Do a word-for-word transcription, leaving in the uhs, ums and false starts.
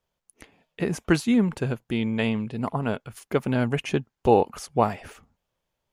It is presumed to have been named in honor of Governor Richard Bourke's wife.